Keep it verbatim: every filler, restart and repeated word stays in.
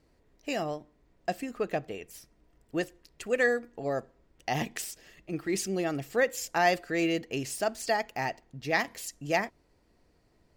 Hey all, a few quick updates. With Twitter, or X, increasingly on the fritz, I've created a Substack at Jack's Yak.